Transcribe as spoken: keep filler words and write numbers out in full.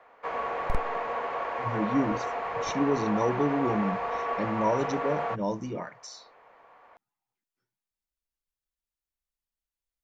In her youth, she was a noble woman and knowledgeable in all the arts.